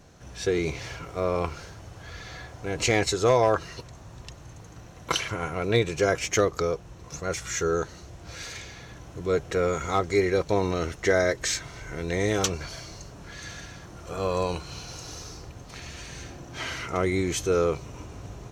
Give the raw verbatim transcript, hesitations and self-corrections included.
See, uh, now chances are I need to jack the truck up, that's for sure. But uh, I'll get it up on the jacks, and then uh, I'll use the